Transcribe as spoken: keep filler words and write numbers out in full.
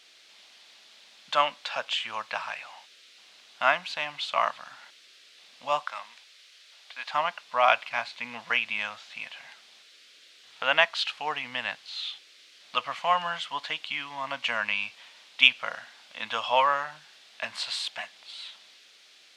Don't touch your dial. I'm Sam Sarver. Welcome to the Atomic Broadcasting Radio Theater. For the next forty minutes, the performers will take you on a journey deeper into horror and suspense.